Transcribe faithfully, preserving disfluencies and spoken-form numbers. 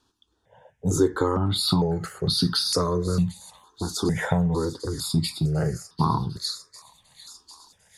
The car sold for six thousand three hundred sixty-nine pounds.